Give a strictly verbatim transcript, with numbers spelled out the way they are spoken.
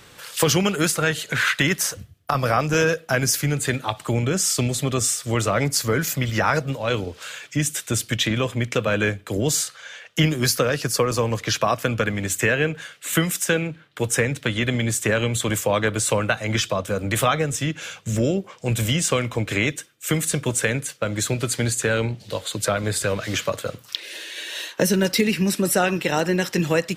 Frau Schumann, Österreich steht am Rande eines finanziellen Abgrundes, so muss man das wohl sagen. zwölf Milliarden Euro ist das Budgetloch mittlerweile groß in Österreich. Jetzt soll es auch noch gespart werden bei den Ministerien. fünfzehn Prozent bei jedem Ministerium, so die Vorgabe, sollen da eingespart werden. Die Frage an Sie, wo und wie sollen konkret fünfzehn Prozent beim Gesundheitsministerium und auch Sozialministerium eingespart werden? Also natürlich muss man sagen, gerade nach den heutigen